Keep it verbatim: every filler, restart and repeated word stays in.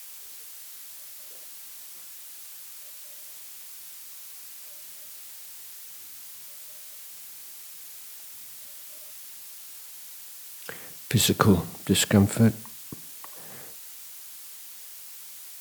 Physical discomfort